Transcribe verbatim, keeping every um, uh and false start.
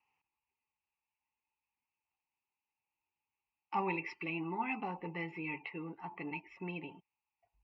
I will explain more about the Bezier tool at the next meeting.